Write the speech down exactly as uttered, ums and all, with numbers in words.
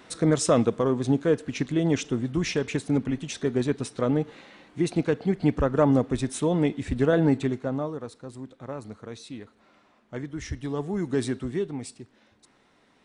С «Коммерсанта» порой возникает впечатление, что ведущая общественно-политическая газета страны «Вестник» отнюдь не программно-оппозиционные, и федеральные телеканалы рассказывают о разных Россиях. А ведущую деловую газету «Ведомости»